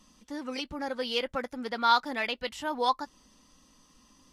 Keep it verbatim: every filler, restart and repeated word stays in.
விழிப்புணர்வு ஏற்படுத்தும் விதமாக நடைபெற்ற வாக்க